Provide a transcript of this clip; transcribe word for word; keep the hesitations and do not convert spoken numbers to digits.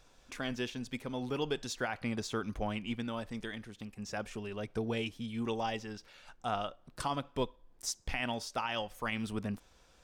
transitions become a little bit distracting at a certain point, even though I think they're interesting conceptually, like the way he utilizes uh, comic book panel style frames within